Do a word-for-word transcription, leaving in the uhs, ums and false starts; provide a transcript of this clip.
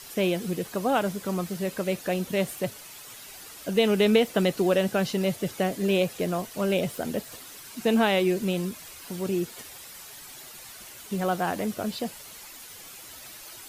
säga hur det ska vara, så kan man försöka väcka intresse. Det är nog den bästa metoden, kanske näst efter leken och, och läsandet. Sen har jag ju min favorit i hela världen kanske.